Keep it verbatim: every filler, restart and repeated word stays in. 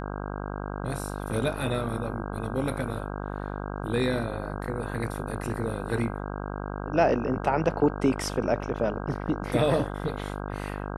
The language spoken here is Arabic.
بس فلا انا انا انا بقول لك انا ليا كده حاجات في الاكل كده غريبه. لا ال... انت عندك هوت تيكس في الاكل فعلا. اه.